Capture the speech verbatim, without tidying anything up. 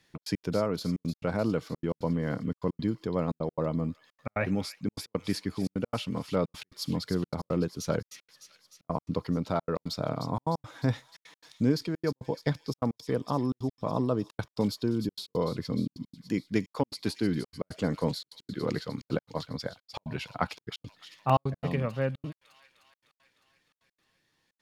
sitter där och är så muntra heller för att jobba med, med Call of Duty varandra år, men det måste, det måste vara diskussioner där som man flödar fritt, så man skulle vilja höra lite så här, ja, dokumentärer om så här, aha, nu ska vi jobba på ett och samma spel allihopa, alla vid tretton studios och liksom, det, det är konstig studio, verkligen konstig studio liksom, eller vad ska man säga, publisher, Activision. Ja, det tycker jag.